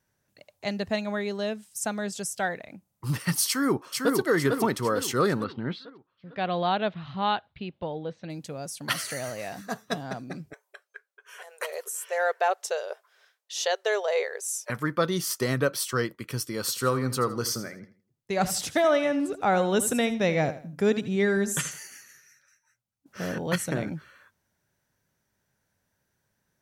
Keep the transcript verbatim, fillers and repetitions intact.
And depending on where you live, summer's just starting. That's true. True. That's a very true. good point to true. our Australian true. listeners. True. We've got a lot of hot people listening to us from Australia. um, and it's they're about to shed their layers. Everybody stand up straight because the Australians, Australians are, are listening. listening. The Australians are listening. They got good ears. They're listening.